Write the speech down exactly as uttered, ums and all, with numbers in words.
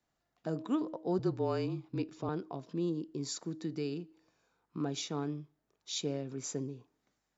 A group of older boys made fun of me in school today my son shared recently